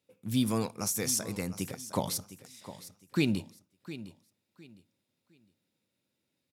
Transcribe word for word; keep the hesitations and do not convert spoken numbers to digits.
vivono la stessa vivono identica la stessa cosa. Identica cosa. Quindi, quindi, quindi